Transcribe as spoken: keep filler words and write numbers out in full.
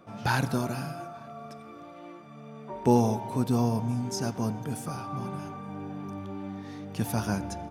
بردارد. با کدامین زبان بفهمانم که فقط